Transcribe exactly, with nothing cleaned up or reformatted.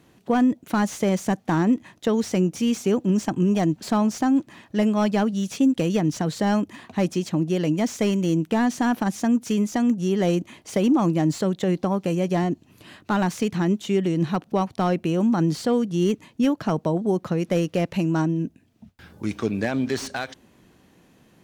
軍發射實彈，造成至少五十五人喪生，另外有二千幾人受傷，係自從二零一四年加沙發生戰爭以嚟死亡人數最多嘅一日。巴勒斯坦駐聯合國代表文蘇爾要求保護佢哋嘅平民。We condemn this act.